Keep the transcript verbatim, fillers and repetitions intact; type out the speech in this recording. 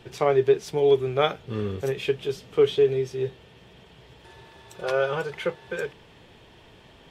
a tiny bit smaller than that, mm. and it should just push in easier. Uh, I had a trip bit of